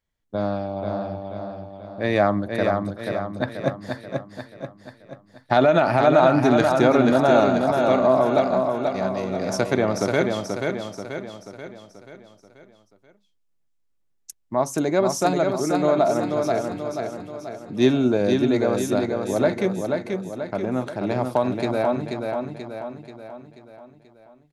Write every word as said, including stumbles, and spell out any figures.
لا. ايه يا عم الكلام ده الكلام ده هل انا هل انا عندي الاختيار ان انا اختار اه او لا، يعني اسافر يا ما اسافرش؟ ما اصل الاجابه السهله بتقول ان هو لا انا مش هسافر. دي ال... دي الاجابه السهله، ولكن ولكن خلينا نخليها فن كده يعني.